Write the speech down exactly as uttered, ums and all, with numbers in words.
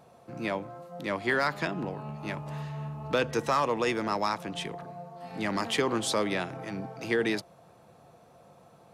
you know, you know, here I come, Lord, you know. But the thought of leaving my wife and children, you know, my children so young, and here it is.